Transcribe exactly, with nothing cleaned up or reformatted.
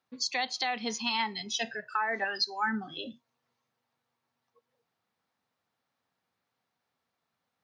stretched out his hand and shook Ricardo's warmly.